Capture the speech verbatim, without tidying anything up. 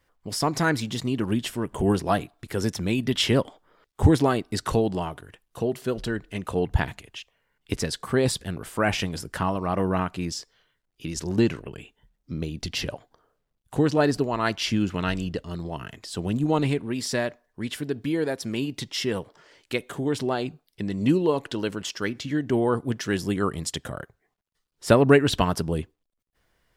Well, sometimes you just need to reach for a Coors Light because it's made to chill. Coors Light is cold lagered, cold filtered, and cold packaged. It's as crisp and refreshing as the Colorado Rockies. It is literally made to chill. Coors Light is the one I choose when I need to unwind. So when you want to hit reset, reach for the beer that's made to chill. Get Coors Light in the new look delivered straight to your door with Drizzly or Instacart. Celebrate responsibly.